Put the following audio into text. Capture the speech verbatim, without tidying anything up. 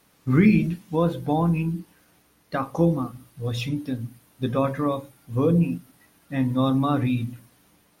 Reed was born in Tacoma, Washington, the daughter of Vernie and Norma Reed.